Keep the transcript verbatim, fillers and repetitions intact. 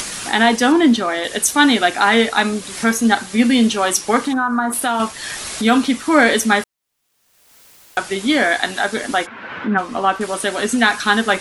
and I don't enjoy it. It's funny, like I, I'm the person that really enjoys working on myself. Yom Kippur is my of the year, and like, you know, a lot of people say, well, isn't that kind of like